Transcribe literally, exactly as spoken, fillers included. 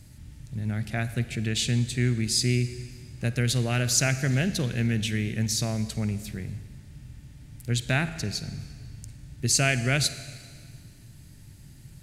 And in our Catholic tradition, too, we see that there's a lot of sacramental imagery in Psalm twenty-three. There's baptism. Beside rest